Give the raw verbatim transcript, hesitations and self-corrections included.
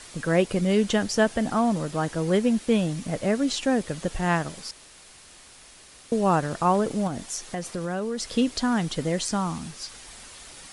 The great canoe jumps up and onward like a living thing at every stroke of the paddles. Water all at once, as the rowers keep time to their songs.